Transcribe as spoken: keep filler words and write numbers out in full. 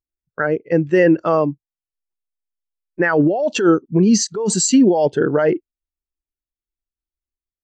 right? And then um, now Walter, when he goes to see Walter, right,